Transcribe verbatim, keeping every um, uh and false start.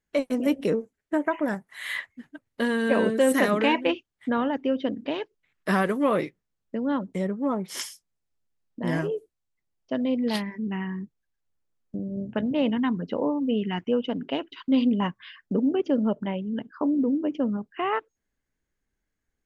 Em thấy kiểu nó rất là ờ, Kiểu tiêu chuẩn sao đó. kép ấy, nó là tiêu chuẩn kép, À đúng rồi, đúng không? dạ đúng rồi. Dạ. Đấy, cho nên là là ừ, vấn đề nó nằm ở chỗ vì là tiêu chuẩn kép cho nên là đúng với trường hợp này nhưng lại không đúng với trường hợp khác.